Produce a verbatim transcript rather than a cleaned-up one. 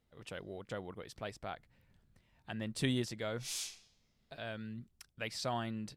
Joe Ward. Joe Ward got his place back. And then two years ago, um, they signed